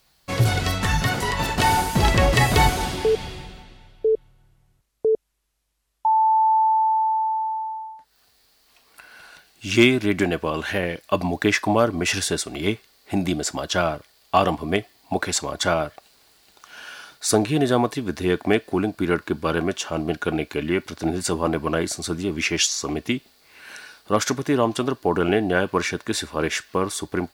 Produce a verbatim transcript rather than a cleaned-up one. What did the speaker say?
ये रेडियो नेपाल है। अब मुकेश कुमार मिश्र से सुनिए हिंदी में समाचार। आरंभ में मुख्य समाचार। संघीय निजामती विधेयक में कूलिंग पीरियड के बारे में छानबीन करने के लिए प्रतिनिधि सभा ने बनाई संसदीय विशेष समिति। राष्ट्रपति रामचंद्र पौडेल ने न्याय परिषद की सिफारिश पर सुप्रीम